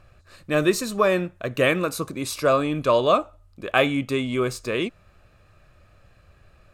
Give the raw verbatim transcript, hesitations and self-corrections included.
Now, this is when, again, let's look at the Australian dollar, the A U D U S D.